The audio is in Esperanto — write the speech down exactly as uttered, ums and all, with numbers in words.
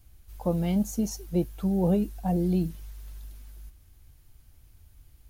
Komencis veturi al li.